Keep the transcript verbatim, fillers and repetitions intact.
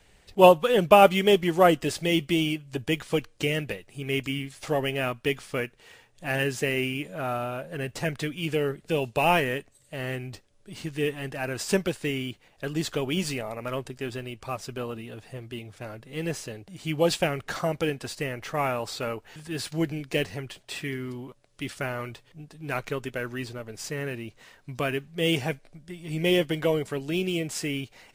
Well, and Bob, you may be right. This may be the Bigfoot gambit. He may be throwing out Bigfoot as a uh, an attempt to either they'll buy it and and out of sympathy at least go easy on him. I don't think there's any possibility of him being found innocent. He was found competent to stand trial, so this wouldn't get him to, to be found not guilty by reason of insanity. But it may have he may have been going for leniency